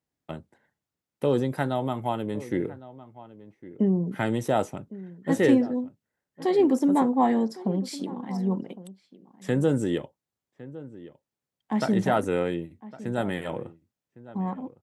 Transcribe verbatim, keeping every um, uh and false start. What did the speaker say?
都已经看到漫画那边去了，嗯，还没下船。嗯，而且最近不是漫画又重启吗？还是又没？前阵子有，前阵子有，啊，一下子而已，现在没有了，现在没有了。